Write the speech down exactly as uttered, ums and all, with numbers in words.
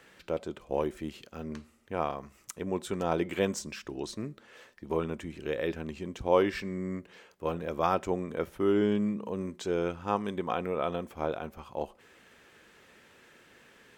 stattet häufig an ja, emotionale Grenzen stoßen. Sie wollen natürlich ihre Eltern nicht enttäuschen, wollen Erwartungen erfüllen und äh, haben in dem einen oder anderen Fall einfach auch